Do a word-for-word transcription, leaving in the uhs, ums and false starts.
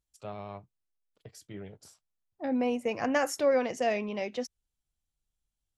star experience. Amazing. And that story on its own, you know, just